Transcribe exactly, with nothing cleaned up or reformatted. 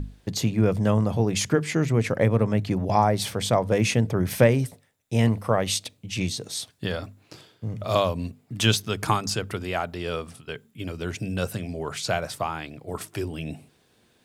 But so you have known the Holy Scriptures, which are able to make you wise for salvation through faith in Christ Jesus. Yeah. Mm-hmm. Um, just the concept or the idea of, that, you know, there's nothing more satisfying or filling